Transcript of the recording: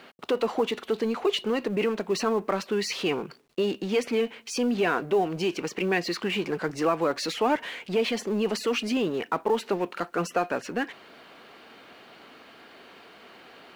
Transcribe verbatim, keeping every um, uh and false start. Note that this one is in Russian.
Кто-то хочет, кто-то не хочет, но это берем такую самую простую схему. И если семья, дом, дети воспринимаются исключительно как деловой аксессуар, я сейчас не в осуждении, а просто вот как констатация, да?